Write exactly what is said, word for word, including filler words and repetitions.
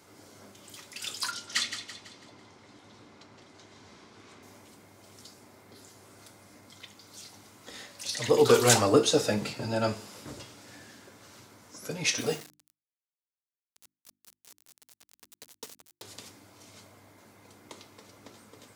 Just a little bit around my lips, I think, and then I'm finished really.